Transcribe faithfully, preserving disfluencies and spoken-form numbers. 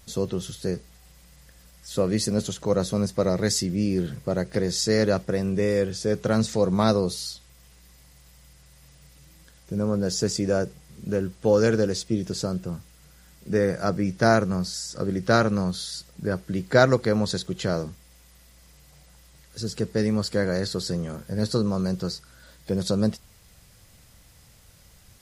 nosotros, usted suavice nuestros corazones para recibir, para crecer, aprender, ser transformados. Tenemos necesidad del poder del Espíritu Santo, de habilitarnos, habilitarnos, de aplicar lo que hemos escuchado. Eso es que pedimos que haga eso, Señor, en estos momentos, que nuestra mente